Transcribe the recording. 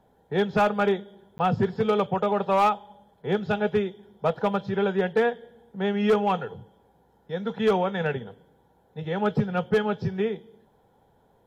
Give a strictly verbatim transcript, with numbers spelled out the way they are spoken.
ఏం సార్ మరి మా సిరిసిల్లలో పొట్టగొడతావా, ఏం సంగతి బతుకమ్మ చీరలది అంటే మేము ఇయ్యము అన్నాడు. ఎందుకు ఇయ్యవు అని నేను అడిగినా. నీకేమొచ్చింది, నొప్పేమొచ్చింది,